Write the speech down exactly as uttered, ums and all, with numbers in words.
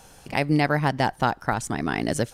I've never had that thought cross my mind as a